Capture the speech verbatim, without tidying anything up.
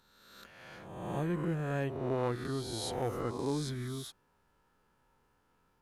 Other granite walls offer close views